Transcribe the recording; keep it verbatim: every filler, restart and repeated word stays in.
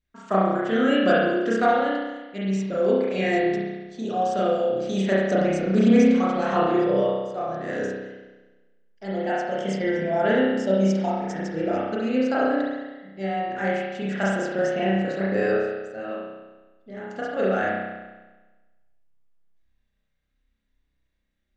from originally, but moved to Scotland, and we spoke, and he also he said something so he basically talked about how beautiful Scotland is, and, like, that's, like, his favorite thing about it, so he's talked extensively about the beauty of Scotland, and I do trust his firsthand perspective, so, yeah, that's probably why.